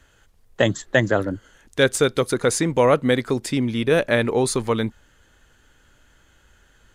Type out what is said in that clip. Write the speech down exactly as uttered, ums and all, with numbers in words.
Thanks. Thanks, Alvin. That's uh, Doctor Kasim Borat, medical team leader and also volunteer.